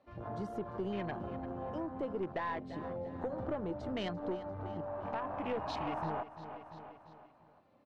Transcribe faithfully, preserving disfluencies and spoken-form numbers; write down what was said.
disciplina, integridade, comprometimento e patriotismo.